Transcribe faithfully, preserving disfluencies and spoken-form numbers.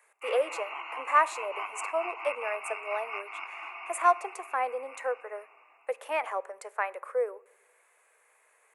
The agent, compassionating his total ignorance of the language, has helped him to find an interpreter, but can't help him to find a crew.